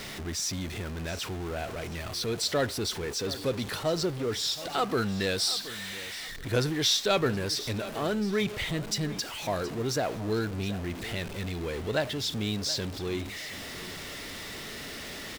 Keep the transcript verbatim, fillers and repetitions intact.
receive him, and that's where we're at right now. So it starts this way. It says, but because of your stubbornness, because of your stubbornness and unrepentant heart. What does that word mean, repent, anyway? Well, that just means simply